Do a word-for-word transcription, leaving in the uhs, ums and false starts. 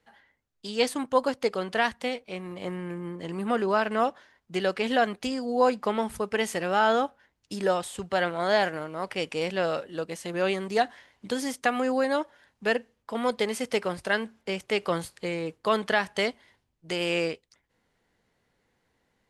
Y es un poco este contraste en, en el mismo lugar, ¿no? De lo que es lo antiguo y cómo fue preservado y lo supermoderno, ¿no? Que, que es lo, lo que se ve hoy en día. Entonces está muy bueno ver cómo tenés este, constran- este cons- eh, contraste de